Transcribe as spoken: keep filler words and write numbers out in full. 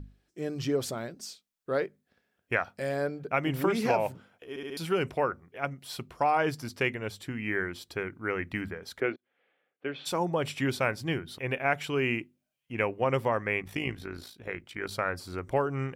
in geoscience, right? Yeah. And I mean, first of have, all, it's really important. I'm surprised it's taken us two years to really do this because there's so much geoscience news. And actually, you know, one of our main themes is, hey, geoscience is important